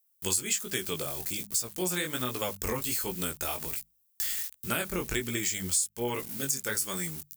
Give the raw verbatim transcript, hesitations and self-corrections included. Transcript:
Vo zvyšku tejto dávky sa pozrieme na dva protichodné tábory. Najprv priblížim spor medzi tzv.